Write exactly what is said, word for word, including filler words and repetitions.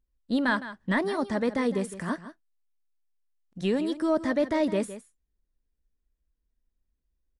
今、何を食べたいですか？牛肉を食べたいです。